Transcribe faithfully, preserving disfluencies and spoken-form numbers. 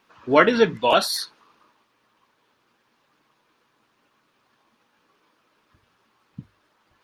What is it, boss?